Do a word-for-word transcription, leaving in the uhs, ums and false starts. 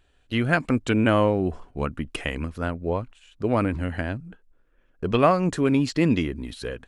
Do you happen to know what became of that watch, the one in her hand? It belonged to an East Indian, you said.